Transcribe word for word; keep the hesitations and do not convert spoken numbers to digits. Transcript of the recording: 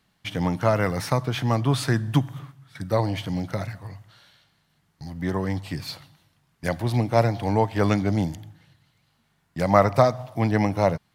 niște mâncare lăsată și m-am dus să-i duc, să-i dau niște mâncare acolo. Un birou închis. I-am pus mâncare într-un loc, el lângă mine. I-am arătat unde e mâncare.